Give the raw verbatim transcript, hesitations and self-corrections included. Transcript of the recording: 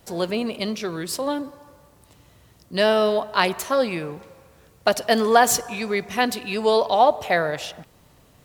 living in Jerusalem? No, I tell you, but unless you repent, you will all perish.